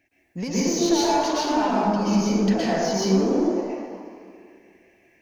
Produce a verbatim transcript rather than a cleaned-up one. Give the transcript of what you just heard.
Wissenschaftler haben die Situation